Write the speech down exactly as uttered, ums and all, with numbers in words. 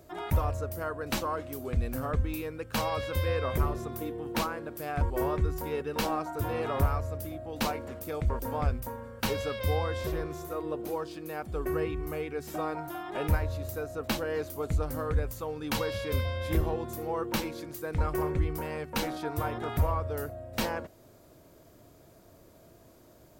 Thoughts of parents arguing and her being the cause of it, or how some people find a path while others getting lost in it, or how some people like to kill for fun. Is abortion still abortion after rape made her son? At night she says her prayers, but to her that's only wishing. She holds more patience than a hungry man fishing, like her father.